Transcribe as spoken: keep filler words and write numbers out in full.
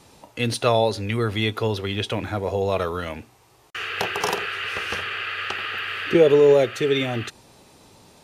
installs, newer vehicles where you just don't have a whole lot of room. Do have a little activity on